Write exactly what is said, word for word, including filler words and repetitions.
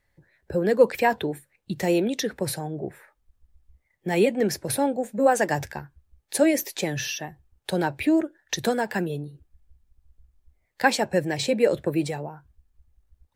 pełnego kwiatów i tajemniczych posągów. Na jednym z posągów była zagadka. Co jest cięższe, tona piór czy tona kamieni? Kasia pewna siebie odpowiedziała.